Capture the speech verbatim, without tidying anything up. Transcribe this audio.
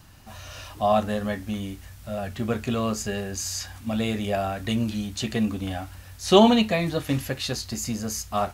or there might be uh, tuberculosis, malaria, dengue, chikungunya. So many kinds of infectious diseases are